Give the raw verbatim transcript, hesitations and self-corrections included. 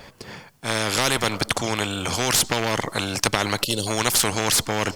آه غالبا بتكون الهورس باور تبع الماكينة هو نفسه الهورس باور